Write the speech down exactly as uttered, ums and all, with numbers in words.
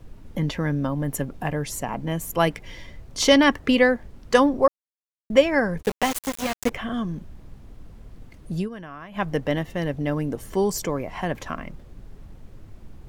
interim moments of utter sadness. Like, chin up, Peter. Don't worry. There, the best is yet to come. You and I have the benefit of knowing the full story ahead of time.